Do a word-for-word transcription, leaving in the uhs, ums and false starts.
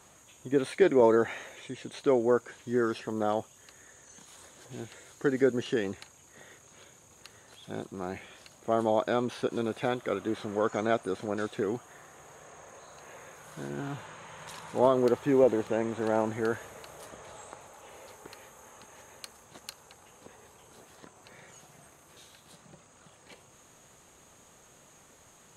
you get a skid loader, she should still work years from now. Pretty good machine. And my Farmall M sitting in a tent, got to do some work on that this winter too. Uh, along with a few other things around here.